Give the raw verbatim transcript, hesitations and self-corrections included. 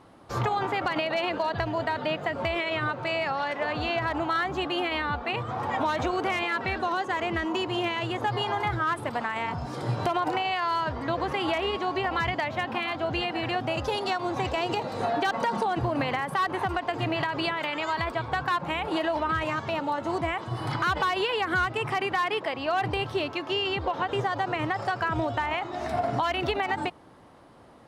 Stone से बने हुए हैं गौतम बुद्ध, आप देख सकते हैं यहाँ पे। और ये हनुमान जी भी हैं यहाँ पे मौजूद हैं, यहाँ पे बहुत सारे नंदी भी हैं, ये सब इन्होंने हाथ से बनाया है। तो हम अपने लोगों से यही, जो भी हमारे दर्शक हैं, जो भी ये वीडियो देखेंगे, हम उनसे कहेंगे जब तक सोनपुर मेला है, सात दिसंबर तक ये मेला भी यहाँ रहने वाला है, जब तक आप हैं, ये लोग वहाँ यहाँ पे मौजूद हैं, आप आइए यहाँ आके ख़रीदारी करिए और देखिए, क्योंकि ये बहुत ही ज़्यादा मेहनत का काम होता है और इनकी मेहनत